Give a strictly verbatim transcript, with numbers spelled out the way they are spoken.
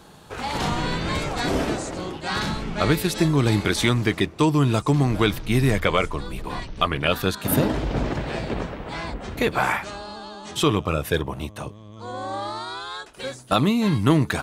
A veces tengo la impresión de que todo en la Commonwealth quiere acabar conmigo. ¿Amenazas, quizá? ¿Qué va? Solo para hacer bonito. A mí nunca